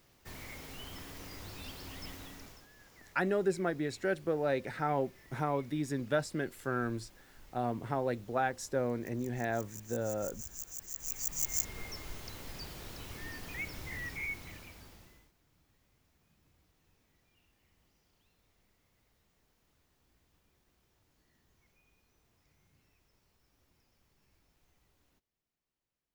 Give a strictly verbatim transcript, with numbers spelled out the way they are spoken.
I know this might be a stretch, but like how how these investment firms, um, how like Blackstone, and you have the